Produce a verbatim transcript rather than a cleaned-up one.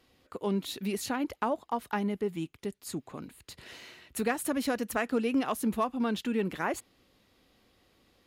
und wie es scheint auch auf eine bewegte Zukunft. Zu Gast habe ich heute zwei Kollegen aus dem Vorpommern-Studio in Greifswald.